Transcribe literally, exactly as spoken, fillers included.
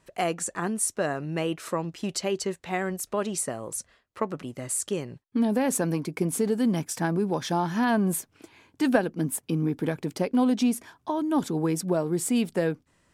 eggs and sperm made from putative parents' body cells, probably their skin. Now there's something to consider the next time we wash our hands. Developments in reproductive technologies are not always well received, though.